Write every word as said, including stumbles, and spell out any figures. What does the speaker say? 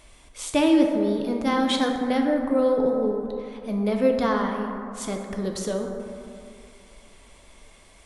"Stay with me, and thou shalt never grow old and never die," said Calypso.